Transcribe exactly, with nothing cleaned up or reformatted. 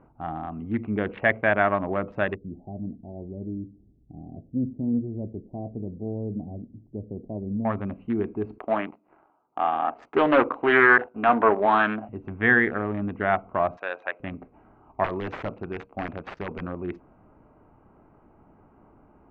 Um, you can go check that out on the website if you haven't already. Uh, a few changes at the top of the board. I guess there are probably more than a few at this point. Uh, still no clear number one. It's very early in the draft process. I think our lists up to this point have still been released